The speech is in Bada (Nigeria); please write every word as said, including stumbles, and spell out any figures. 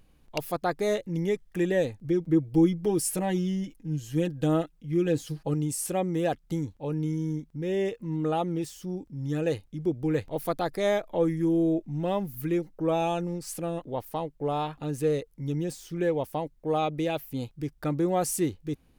Ofatakɛ niye klelɛ be boyibo sran yi nzuen dan yolɛnsu ɔni sran me atin ɔni me mla mesu nialɛ ibobolɛ. Ofatakɛ ɔyo ma vle klua nu sran wafan klua anzɛ nyɛmiɛ sulɛ wafan klua be afiɛ be kan be wase be